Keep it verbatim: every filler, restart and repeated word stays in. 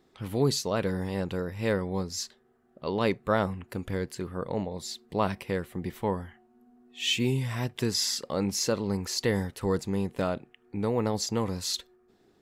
Her voice lighter, and her hair was a light brown compared to her almost black hair from before. She had this unsettling stare towards me that no one else noticed.